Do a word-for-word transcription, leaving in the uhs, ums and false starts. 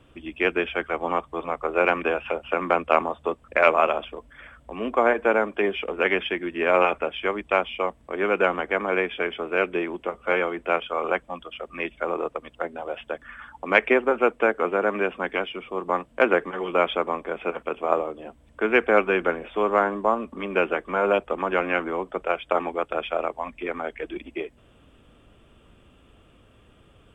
ügyi kérdésekre vonatkoznak az er em dé es-szel szemben támasztott elvárások. A munkahelyteremtés, az egészségügyi ellátás javítása, a jövedelmek emelése és az erdélyi utak feljavítása a legfontosabb négy feladat, amit megneveztek. A megkérdezettek az er em dé es-nek elsősorban ezek megoldásában kell szerepet vállalnia. Közép-Erdélyben és Szorványban mindezek mellett a magyar nyelvű oktatás támogatására van kiemelkedő igény.